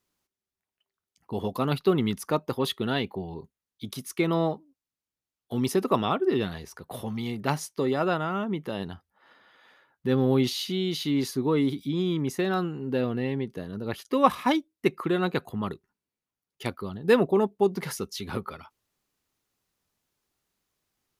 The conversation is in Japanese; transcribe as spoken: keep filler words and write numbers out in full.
こう他の人に見つかって欲しくない、こう、行きつけのお店とかもあるでじゃないですか。混み出すと嫌だなみたいな。でも美味しいし、すごいいい店なんだよねみたいな。だから人は入ってくれなきゃ困る。客はね。でもこのポッドキャストは違うから。